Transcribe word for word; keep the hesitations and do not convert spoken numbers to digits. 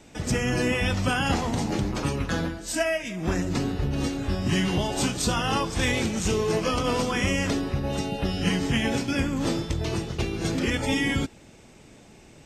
Say when you want to talk things over, when you feel the blue, if you